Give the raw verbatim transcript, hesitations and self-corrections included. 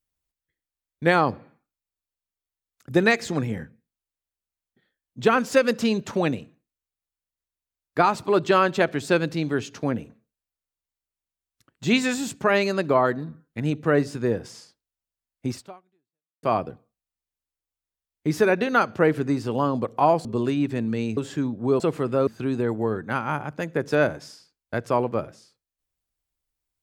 Now, the next one here. John seventeen twenty. Gospel of John chapter seventeen, verse twenty. Jesus is praying in the garden, and he prays this. He's talking to his Father. He said, I do not pray for these alone, but also believe in me, those who will, also for those through their word. Now, I think that's us. That's all of us.